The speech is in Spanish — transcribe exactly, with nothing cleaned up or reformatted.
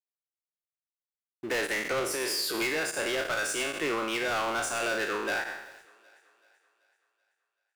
Desde entonces, su vida estaría para siempre unida a una sala de doblaje.